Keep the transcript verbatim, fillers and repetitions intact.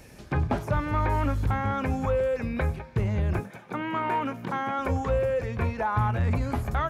I'm gonna find a way to make it better. I'm gonna find a way to get out of here.